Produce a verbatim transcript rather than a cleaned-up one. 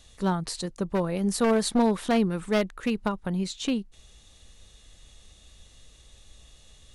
glanced at the boy and saw a small flame of red creep up on his cheek.